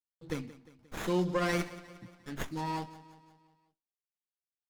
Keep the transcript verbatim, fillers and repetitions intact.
something so bright and small